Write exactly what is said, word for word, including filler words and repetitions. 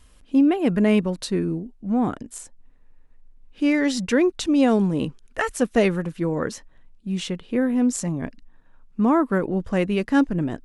He may have been able to once. "Here's Drink to Me Only. That's a favorite of yours. You should hear him sing it. Margaret will play the accompaniment.